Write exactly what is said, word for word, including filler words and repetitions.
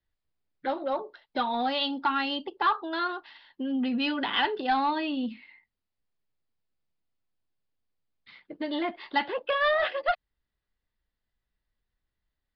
Đúng đúng, trời ơi em coi TikTok nó review đã lắm chị ơi. là, là thích á.